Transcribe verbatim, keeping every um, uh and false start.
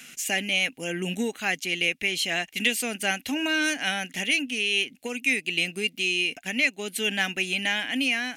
산에 룽구 카제레 페샤 딘더손잔 통마 다른기 고르규기 랭귀디 간에 고조 남바이나 아니야